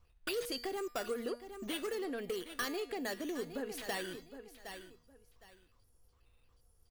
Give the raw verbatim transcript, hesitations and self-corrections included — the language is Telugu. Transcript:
ఈ శిఖరం పగుళ్లు దిగుడుల నుండి అనేక నదులు ఉద్భవిస్తాయి.